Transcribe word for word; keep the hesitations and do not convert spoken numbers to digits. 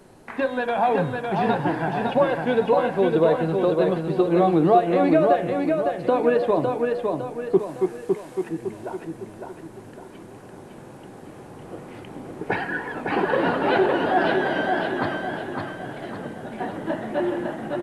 Didn't live at home. We should have tried through the blindfolds away because I thought there must be something wrong with them. Right, here we go then, here we go then. Start with this one. Start with this one. Start with this one.